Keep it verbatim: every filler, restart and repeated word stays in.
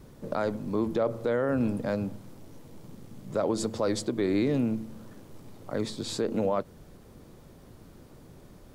I moved up there, and, and that was the place to be, and I used to sit and watch